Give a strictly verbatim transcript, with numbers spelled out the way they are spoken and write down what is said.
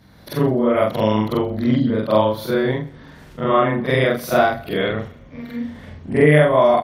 tror att hon tog livet av sig. Men man är inte helt säker. Mm. Det var